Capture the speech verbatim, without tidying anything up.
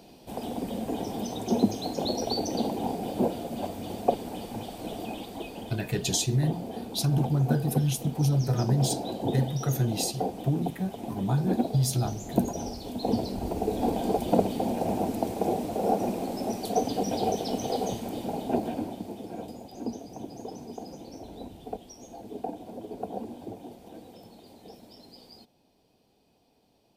En aquest jaciment s'han documentat diferents tipus d'enterraments d'època fenícia, púnica, romana i islàmica.